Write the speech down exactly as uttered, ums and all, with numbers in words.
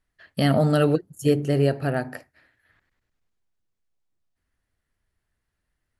Yani onlara bu eziyetleri yaparak.